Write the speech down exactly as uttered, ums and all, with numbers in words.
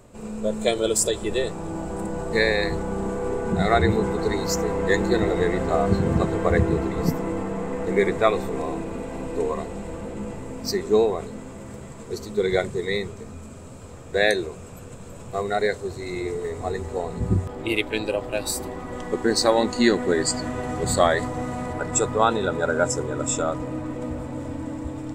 Perché me lo stai chiedendo? Che è un orario molto triste, e anch'io nella mia vita sono stato parecchio triste. In verità lo sono tuttora. Sei giovane, vestito elegantemente, bello, ha un'aria così malinconica. Mi riprenderò presto. Lo pensavo anch'io questo, lo sai. A diciotto anni la mia ragazza mi ha lasciato.